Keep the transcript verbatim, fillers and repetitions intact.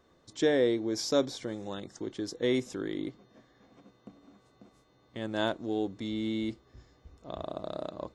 J with substring length, which is A three, and that will be, uh, I'll